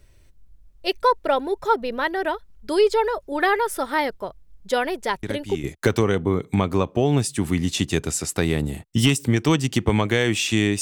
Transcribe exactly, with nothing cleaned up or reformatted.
ଏକ ପ୍ରମୁଖ ବିମାନର ଦୁଇ ଜଣ ଉଡ଼ାଣ ସହାୟକ ଜଣେ ଯାତ୍ରୀଙ୍କୁ которая бы могла полностью вылечить это состояние. Есть методики, помогающие